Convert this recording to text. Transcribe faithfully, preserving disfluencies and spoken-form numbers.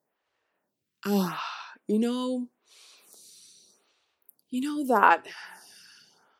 Ah, you know, you know that